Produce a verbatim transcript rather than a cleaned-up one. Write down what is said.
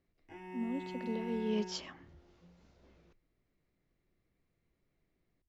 Мультик для Йети.